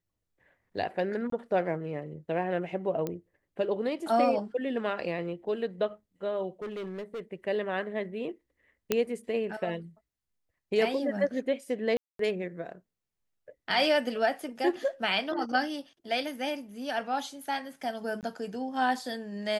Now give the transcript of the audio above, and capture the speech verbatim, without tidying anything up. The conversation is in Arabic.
لا فنان محترم يعني صراحة انا بحبه قوي. فالاغنية تستاهل اه. كل اللي مع يعني كل الضجة وكل الناس اللي بتتكلم عنها دي، هي تستاهل اه. فعلا. هي كل ايوه. الناس بتحسد ليلى زاهر بقى. ايوه دلوقتي بجد، مع انه والله ليلى زاهر دي اربعة وعشرين ساعه الناس كانوا بينتقدوها عشان